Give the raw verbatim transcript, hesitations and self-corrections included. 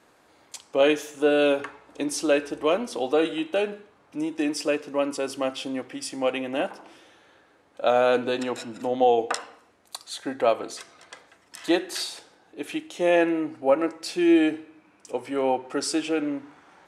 both the insulated ones, although you don't need the insulated ones as much in your P C modding and that, and then your normal screwdrivers. Get, if you can, one or two of your precision